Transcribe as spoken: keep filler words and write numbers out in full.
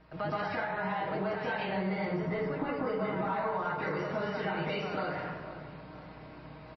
A bus driver had with Diana Mins. This quickly went viral after it was posted on Facebook.